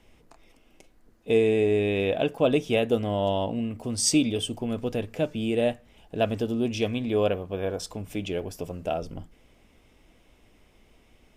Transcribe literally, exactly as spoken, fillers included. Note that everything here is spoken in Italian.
eh, al quale chiedono un consiglio su come poter capire la metodologia migliore per poter sconfiggere questo fantasma.